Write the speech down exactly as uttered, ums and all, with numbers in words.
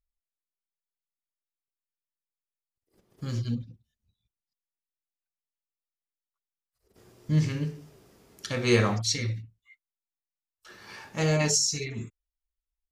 Mhm. Mhm. È vero, sì. Eh sì.